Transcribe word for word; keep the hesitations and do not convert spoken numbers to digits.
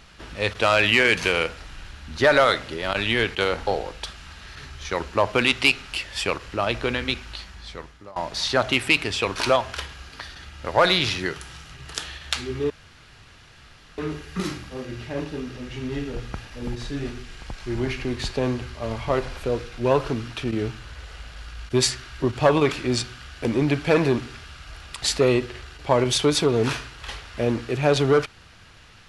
est un lieu de dialogue et un lieu de autre, sur le plan politique, sur le plan économique, sur le plan scientifique et sur le plan religieux. Of the canton of Geneva and the city, we wish to extend our heartfelt welcome to you. This republic is an independent state, part of Switzerland, and it has a reputation